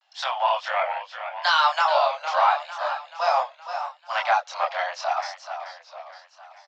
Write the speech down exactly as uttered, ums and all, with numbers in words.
So while driving? No, not while driving. Well, when I got to my parents' house.